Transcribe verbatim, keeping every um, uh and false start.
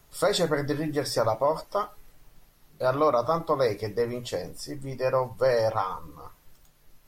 Fece per dirigersi alla porta, e allora tanto lei che De Vincenzi videro Vehrehan.